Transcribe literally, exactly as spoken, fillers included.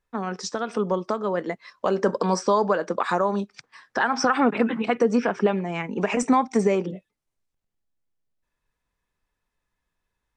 والّا تشتغل في البلطجة والّا والّا تبقى نصّاب والّا تبقى حرامي، فأنا بصراحة ما باحبش الحتّة دي في أفلامنا يعني، باحس إن هو ابتذال.